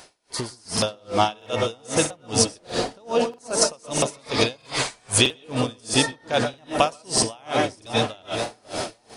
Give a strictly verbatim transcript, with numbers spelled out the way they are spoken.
na área da dança e da música. Então hoje é uma satisfação bastante grande ver que o município caminha passos largos dentro da